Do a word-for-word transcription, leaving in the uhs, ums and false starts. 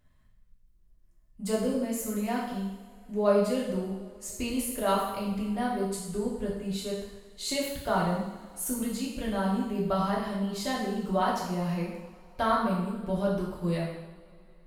ਜਦੋਂ ਮੈਂ ਸੁਣਿਆ ਕੀ ਵੋਏਜਰ ਦੋ ਸਪੇਸ-ਕਰਾਫਟ ਐਂਟੀਨਾ ਵਿੱਚ ਦੋ ਪ੍ਰਤੀਸ਼ਤ ਸ਼ਿਫਟ ਕਾਰਨ ਸੂਰਜੀ ਪ੍ਰਣਾਲੀ ਦੇ ਬਾਹਰ ਹਮੇਸ਼ਾ ਲਈ ਗੁਆਚ ਗਿਆ ਹੈ, ਤਾਂ ਮੈਨੂੰ ਬਹੁਤ ਦੁੱਖ ਹੋਇਆ।